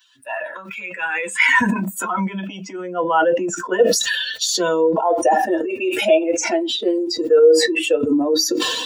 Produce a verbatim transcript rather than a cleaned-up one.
better. Okay, guys, so I'm going to be doing a lot of these clips, so I'll definitely be paying attention to those who show the most support.